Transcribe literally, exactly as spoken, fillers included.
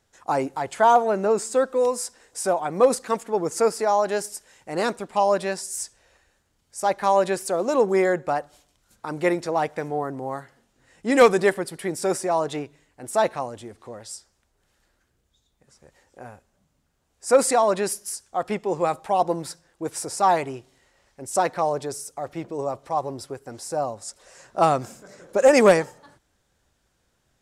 I, I travel in those circles, so I'm most comfortable with sociologists and anthropologists. Psychologists are a little weird, but I'm getting to like them more and more. You know the difference between sociology and psychology, of course. Uh, sociologists are people who have problems with society, and psychologists are people who have problems with themselves. Um, but anyway,